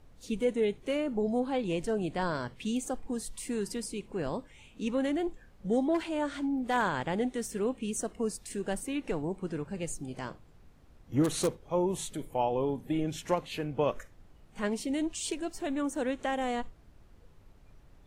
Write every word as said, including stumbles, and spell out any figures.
기대될 때 뭐뭐 할 예정이다. be supposed to 쓸 수 있고요. 이번에는 뭐뭐 해야 한다 라는 뜻으로 be supposed to가 쓰일 경우 보도록 하겠습니다. You're supposed to follow the instruction book. 당신은 취급 설명서를 따라야